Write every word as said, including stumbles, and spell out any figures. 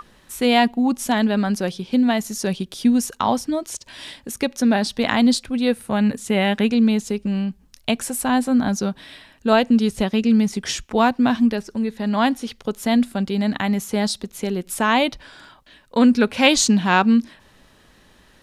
sehr gut sein, wenn man solche Hinweise, solche Cues ausnutzt. Es gibt zum Beispiel eine Studie von sehr regelmäßigen Exercisern, also Leuten, die sehr regelmäßig Sport machen, dass ungefähr neunzig Prozent von denen eine sehr spezielle Zeit und Location haben,